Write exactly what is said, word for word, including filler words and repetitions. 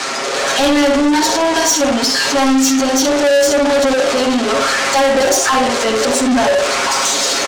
En algunas poblaciones, la incidencia puede ser mayor debido, tal vez, al efecto fundador.